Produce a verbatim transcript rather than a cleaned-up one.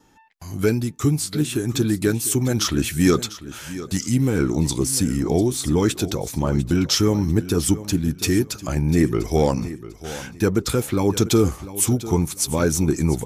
Wenn die künstliche Intelligenz zu menschlich wird. Die E-Mail unseres C E Os leuchtete auf meinem Bildschirm mit der Subtilität ein Nebelhorn. Der Betreff lautete zukunftsweisende Innovation.